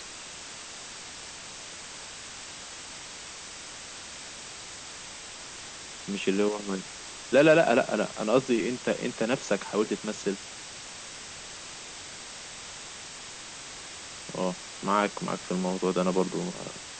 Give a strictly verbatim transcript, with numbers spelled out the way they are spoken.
مش اللي هو عمل. لا لا لا لا لا، انا قصدي انت انت نفسك حاولت تمثل. اه، معاك معاك في الموضوع ده، انا برضو